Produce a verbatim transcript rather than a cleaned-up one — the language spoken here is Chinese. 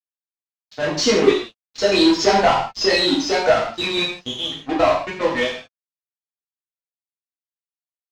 陈庆伟，生于香港，现役香港精英体育舞蹈运动员。